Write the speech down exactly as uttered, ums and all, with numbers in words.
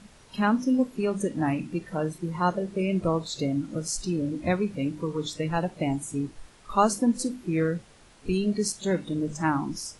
camped in the fields at night because the habit they indulged in of stealing everything for which they had a fancy caused them to fear being disturbed in the towns.